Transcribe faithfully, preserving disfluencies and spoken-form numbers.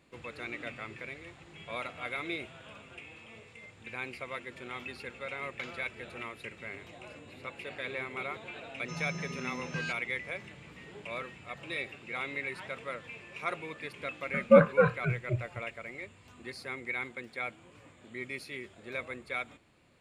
को पहुँचाने का काम करेंगे। और आगामी विधानसभा के चुनाव भी सिर पर हैं और पंचायत के चुनाव सिर पर हैं। सबसे पहले हमारा पंचायत के चुनावों को टारगेट है और अपने ग्रामीण स्तर पर हर बूथ स्तर पर एक मजबूत कार्यकर्ता खड़ा करेंगे, जिससे हम ग्राम पंचायत, बी डी सी, जिला पंचायत